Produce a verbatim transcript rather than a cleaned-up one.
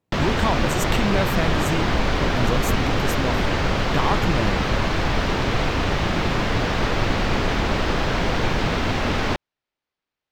Willkommen, das ist Kinder Fantasy. Und ansonsten gibt es noch Darkman.